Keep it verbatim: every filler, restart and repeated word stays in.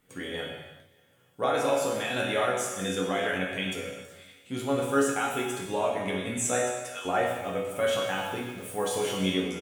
three a m Rod is also a man of the arts and is a writer and a painter. He was one of the first athletes to blog and give an insight to the life of a professional athlete before social media was